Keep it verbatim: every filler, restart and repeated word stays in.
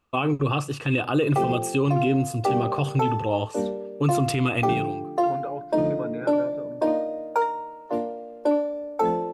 Fragen du hast. Ich kann dir alle Informationen geben zum Thema Kochen, die du brauchst. Und zum Thema Ernährung. Und auch zum Thema Nährwerte.